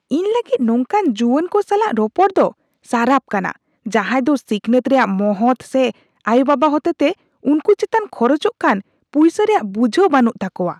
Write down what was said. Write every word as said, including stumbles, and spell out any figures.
ᱤᱧ ᱞᱟᱹᱜᱤᱫ ᱱᱚᱝᱠᱟᱱ ᱡᱩᱣᱟᱹᱱ ᱠᱚ ᱥᱟᱞᱟᱜ ᱨᱚᱯᱚᱲ ᱫᱚ ᱥᱟᱨᱟᱯ ᱠᱟᱱᱟ ᱡᱟᱦᱟᱸᱭ ᱫᱚ ᱥᱤᱠᱷᱱᱟᱹᱛ ᱨᱮᱭᱟᱜ ᱢᱚᱦᱚᱛ ᱥᱮ ᱟᱭᱳᱼᱵᱟᱵᱟ ᱦᱚᱛᱮᱛᱮ ᱩᱱᱠᱩ ᱪᱮᱛᱟᱱ ᱠᱷᱚᱨᱚᱪᱚᱜ ᱠᱟᱱ ᱯᱩᱭᱥᱟᱹ ᱨᱮᱭᱟᱜ ᱵᱩᱡᱷᱟᱹ ᱵᱟᱹᱱᱩᱜ ᱛᱟᱠᱚᱣᱟ ᱾